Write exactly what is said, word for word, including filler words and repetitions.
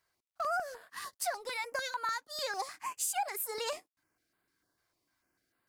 哦，整个人都要麻痹了，谢了司令。